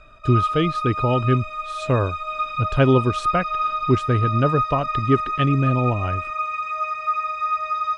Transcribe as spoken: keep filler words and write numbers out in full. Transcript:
To his face they called him Sir, a title of respect which they had never thought to give to any man alive.